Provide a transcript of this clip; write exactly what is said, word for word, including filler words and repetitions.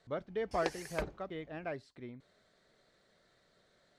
Birthday parties have cupcake and ice cream.